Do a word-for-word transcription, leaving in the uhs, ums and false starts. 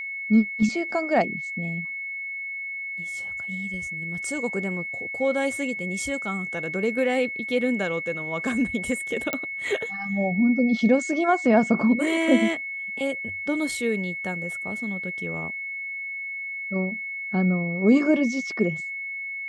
にしゅうかんぐらいですね。にしゅうかんいいですね。まあ、中国でもこ広大すぎてにしゅうかんあったらどれぐらい行けるんだろうってのもわかんないんですけど。あー、もう本当に広すぎますよ、あそこ。ねえ。え、どの州に行ったんですかその時は？と、あの、ウイグル自治区です。